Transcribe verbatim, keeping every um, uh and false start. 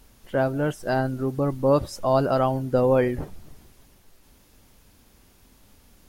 Travelers and rubber buffs all around the world.